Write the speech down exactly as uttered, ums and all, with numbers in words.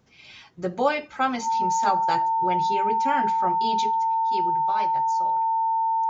The boy promised himself that when he returned from Egypt he would buy that sword.